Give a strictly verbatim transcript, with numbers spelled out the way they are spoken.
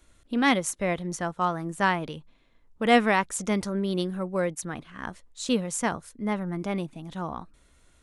He might have spared himself all anxiety. Whatever accidental meaning her words might have, she herself never meant anything at all.